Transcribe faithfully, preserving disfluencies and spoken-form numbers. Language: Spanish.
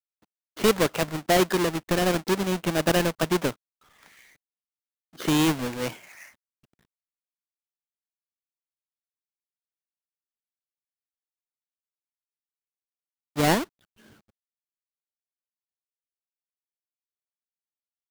Sí, pues que apuntáis con la pistola a la aventura y tenéis que matar a los patitos. Sí, pues eh. ¿Ya?